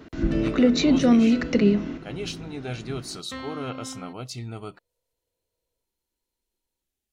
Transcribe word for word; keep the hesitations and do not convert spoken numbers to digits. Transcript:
Включи Джон Уик три. Конечно, не дождется скоро основательного